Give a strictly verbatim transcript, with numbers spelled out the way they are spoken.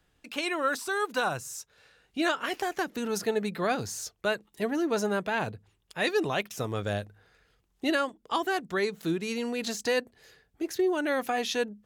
The caterer served us. You know, I thought that food was going to be gross, but it really wasn't that bad. I even liked some of it. You know, all that brave food eating we just did makes me wonder if I should